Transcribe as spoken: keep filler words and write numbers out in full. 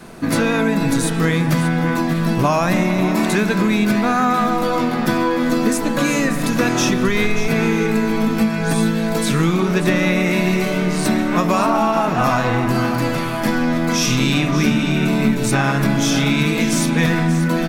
Into spring, life to the green mound is the gift that she brings through the days of our life. She weaves and she spins.